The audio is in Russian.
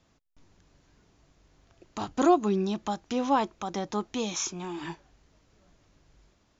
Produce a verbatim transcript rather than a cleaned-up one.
попробуй не подпевать под эту песню